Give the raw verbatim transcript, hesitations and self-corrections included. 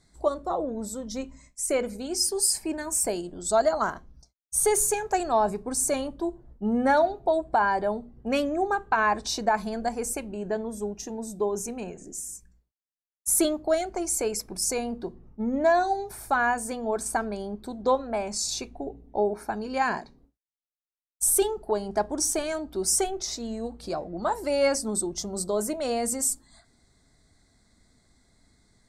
quanto ao uso de serviços financeiros. Olha lá, sessenta e nove por cento não pouparam nenhuma parte da renda recebida nos últimos doze meses. cinquenta e seis por cento não fazem orçamento doméstico ou familiar. cinquenta por cento sentiu que alguma vez nos últimos doze meses